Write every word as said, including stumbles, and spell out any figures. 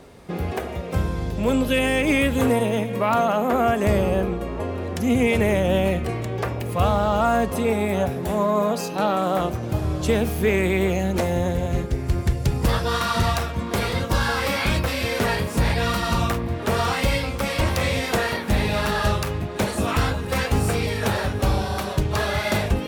من غيظني بعالم ديني فاتح مصحف جفيني